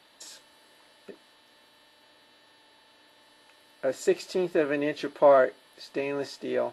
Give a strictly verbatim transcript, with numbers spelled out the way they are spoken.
a sixteenth of an inch apart, stainless steel.